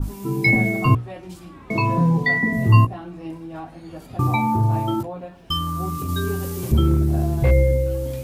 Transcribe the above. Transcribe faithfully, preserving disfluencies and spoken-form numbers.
werden sie äh, im Fernsehen ja in der Presse aufgezeichnet wurde, wo die Tiere eben